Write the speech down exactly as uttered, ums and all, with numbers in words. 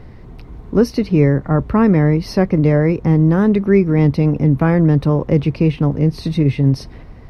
Listed here are primary, secondary, and non-degree granting environmental educational institutions